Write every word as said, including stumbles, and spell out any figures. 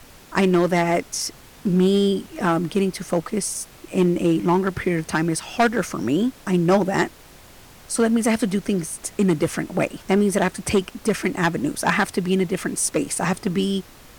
I know that me um, getting to focus in a longer period of time is harder for me. I know that. So that means I have to do things in a different way. That means that I have to take different avenues. I have to be in a different space. I have to be